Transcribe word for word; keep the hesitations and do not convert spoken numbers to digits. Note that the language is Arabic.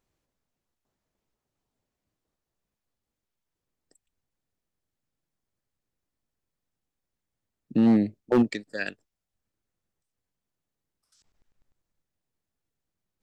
امم ممكن فعلا.